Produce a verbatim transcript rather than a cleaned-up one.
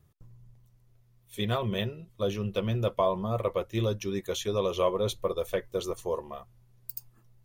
Finalment, l'Ajuntament de Palma repetí l'adjudicació de les obres per defectes de forma.